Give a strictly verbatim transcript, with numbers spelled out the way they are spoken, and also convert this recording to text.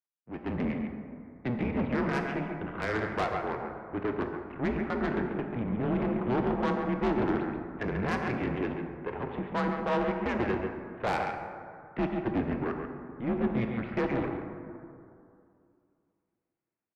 With Indeed. Indeed is your matching and hiring platform with over three hundred fifty million global monthly visitors and a matching engine that helps you find quality candidates fast. Ditch the busy work. Use Indeed for scheduling.